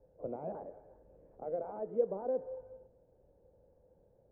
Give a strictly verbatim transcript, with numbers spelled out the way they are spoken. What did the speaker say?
बनाया है। अगर आज ये भारत